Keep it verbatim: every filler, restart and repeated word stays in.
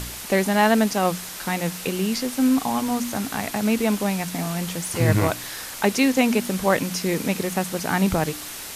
there's an element of kind of elitism almost, and I, I maybe I'm going against my own interests here, mm-hmm. but I do think it's important to make it accessible to anybody.